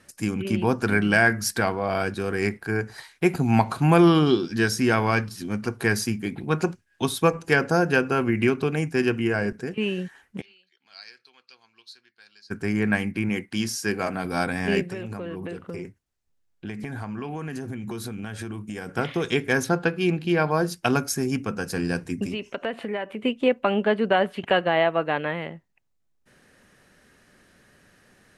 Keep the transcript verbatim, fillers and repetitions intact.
थी उनकी, जी बहुत जी। रिलैक्स्ड आवाज, और एक एक मखमल जैसी आवाज, मतलब कैसी, मतलब उस वक्त क्या था, ज्यादा वीडियो तो नहीं थे जब ये आए थे। जी आए तो मतलब हम लोग से भी पहले से थे, ये नाइनटीन एटीज़ से गाना गा रहे हैं जी। आई थिंक, हम बिल्कुल लोग जब बिल्कुल। थे। लेकिन हम लोगों ने जब इनको सुनना शुरू किया था तो एक ऐसा था कि इनकी आवाज अलग से ही पता चल जाती थी। जी, पता चल जाती थी कि ये पंकज उधास जी का गाया हुआ गाना है।